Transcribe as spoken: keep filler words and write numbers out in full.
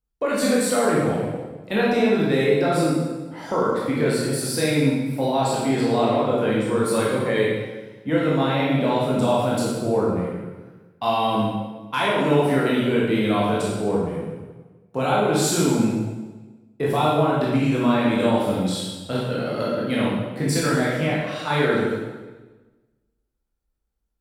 But it's a good starting point. And at the end of the day, it doesn't hurt because it's the same philosophy as a lot of other things where it's like, okay, you're the Miami Dolphins offensive coordinator. Um, I don't know if you're any good at being an offensive coordinator, but I would assume if I wanted to be the Miami Dolphins, uh, uh, you know, considering I can't hire